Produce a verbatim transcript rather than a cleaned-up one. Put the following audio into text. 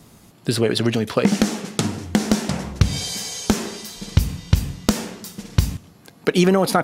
This is the way it was originally played. But even though it's not